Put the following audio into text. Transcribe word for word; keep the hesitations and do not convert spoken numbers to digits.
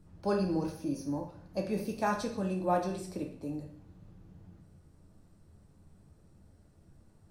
Polimorfismo è più efficace con linguaggio di scripting.